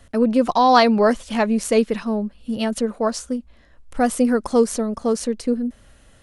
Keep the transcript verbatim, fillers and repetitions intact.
"I would give all I am worth to have you safe at home," he answered hoarsely, pressing her closer and closer to him.